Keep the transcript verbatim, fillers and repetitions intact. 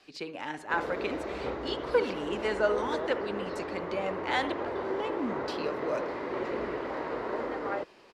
As Africans, equally, there's a lot that we need to condemn and plenty of work